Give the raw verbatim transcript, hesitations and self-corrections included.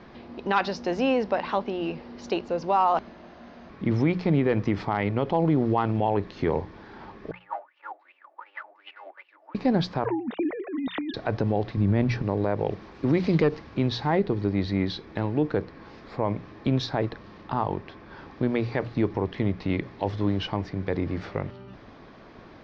not just disease, but healthy states as well. If we can identify not only one molecule, we can start at the multidimensional level. If we can get inside of the disease and look at from inside out, we may have the opportunity of doing something very different.